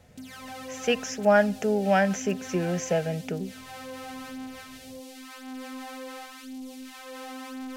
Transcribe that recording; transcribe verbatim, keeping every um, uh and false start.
six one two one six zero seven two.